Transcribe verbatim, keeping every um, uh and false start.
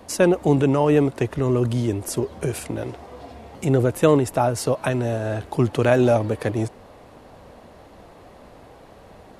und neuen Technologien zu öffnen. Innovation ist also ein kultureller Mechanismus.